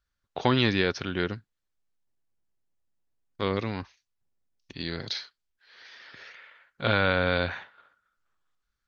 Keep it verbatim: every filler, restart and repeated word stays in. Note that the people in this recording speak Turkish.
Konya diye hatırlıyorum. Doğru mu? İyi ver. Ee,